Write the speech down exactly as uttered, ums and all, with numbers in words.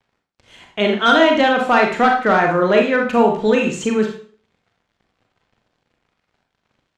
An unidentified truck driver later told police he was